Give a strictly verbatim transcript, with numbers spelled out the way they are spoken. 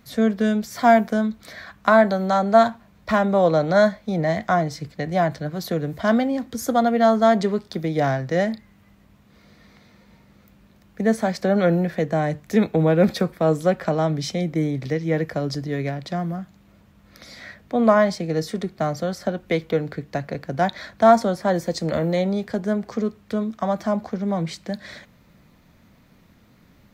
sürdüm, sardım. Ardından da pembe olanı yine aynı şekilde diğer tarafa sürdüm. Pembenin yapısı bana biraz daha cıvık gibi geldi. Bir de saçlarımın önünü feda ettim. Umarım çok fazla kalan bir şey değildir. Yarı kalıcı diyor gerçi ama. Bunu da aynı şekilde sürdükten sonra sarıp bekliyorum kırk dakika kadar. Daha sonra sadece saçımın önlerini yıkadım, kuruttum ama tam kurumamıştı.